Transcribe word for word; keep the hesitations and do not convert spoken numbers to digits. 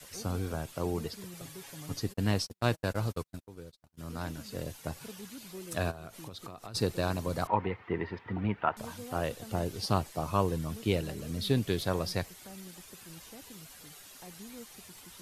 Se on hyvä, että uudistetaan. Mutta sitten näissä taiteen rahoituksen kuvioissa on aina se, että ää, koska asioita ei aina voida objektiivisesti mitata tai, tai saattaa hallinnon kielelle, niin syntyy sellaisia